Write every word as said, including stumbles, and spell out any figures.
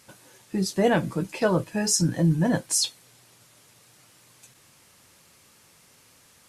whose venom could kill a person in minutes.